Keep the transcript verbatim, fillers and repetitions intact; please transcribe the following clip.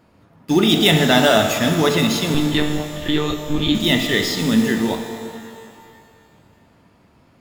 独立电视台的全国性新闻节目是由独立电视新闻制作。